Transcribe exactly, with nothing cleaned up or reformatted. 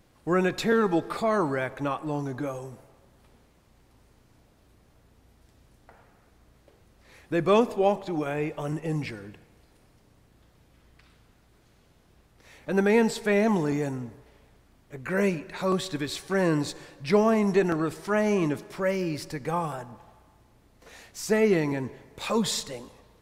were in a terrible car wreck not long ago. They both walked away uninjured. And the man's family and a great host of his friends joined in a refrain of praise to God, saying and posting